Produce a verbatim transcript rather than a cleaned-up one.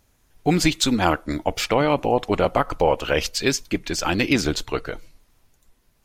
Um sich zu merken, ob Steuerbord oder Backbord rechts ist, gibt es eine Eselsbrücke.